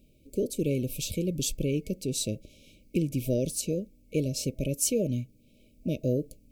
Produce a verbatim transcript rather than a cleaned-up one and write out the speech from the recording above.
culturele verschillen bespreken tussen il divorzio e la separazione, maar ook